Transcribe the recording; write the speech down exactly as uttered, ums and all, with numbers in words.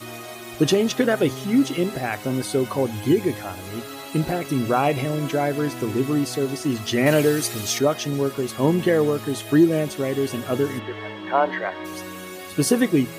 The change could have a huge impact on the so-called gig economy, impacting ride-hailing drivers, delivery services, janitors, construction workers, home care workers, freelance writers, and other independent contractors. Specifically,